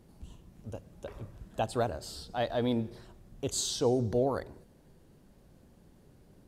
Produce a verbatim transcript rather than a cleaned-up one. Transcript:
that, that, that's Redis. I, I mean, it's so boring.